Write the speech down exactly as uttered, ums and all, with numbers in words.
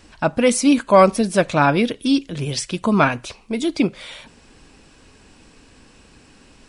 a pre svih koncert za klavir i lirski komadi. Međutim,